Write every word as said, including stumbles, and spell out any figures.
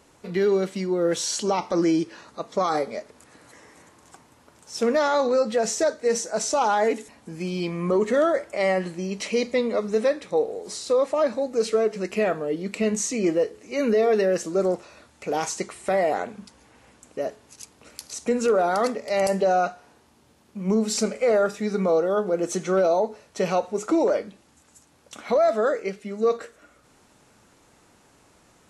do if you were sloppily applying it. So now we'll just set this aside, the motor and the taping of the vent holes. So if I hold this right up to the camera, you can see that in there there's a little plastic fan that spins around and uh, moves some air through the motor when it's a drill to help with cooling. However, if you look